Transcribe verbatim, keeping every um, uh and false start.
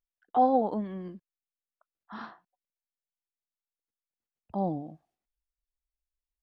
어, 응, 응. 어,